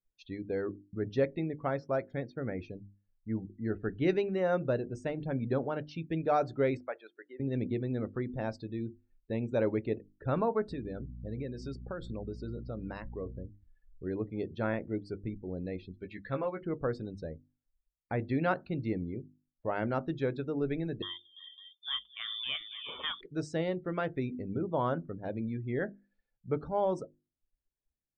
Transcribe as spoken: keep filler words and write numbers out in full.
you. They're rejecting the Christ-like transformation. You, you're forgiving them, but at the same time, you don't want to cheapen God's grace by just forgiving them and giving them a free pass to do things that are wicked. Come over to them. And again, this is personal. This isn't some macro thing where you're looking at giant groups of people and nations. But you come over to a person and say, I do not condemn you, for I am not the judge of the living and the dead. The sand from my feet and move on from having you here, because